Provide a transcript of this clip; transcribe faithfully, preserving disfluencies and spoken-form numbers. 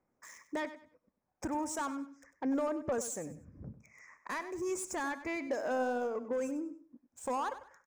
that through some unknown person, and he started uh, going for